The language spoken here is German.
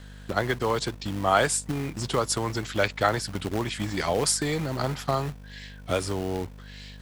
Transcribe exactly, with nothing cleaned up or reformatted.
angedeutet, die meisten Situationen sind vielleicht gar nicht so bedrohlich, wie sie aussehen am Anfang. Also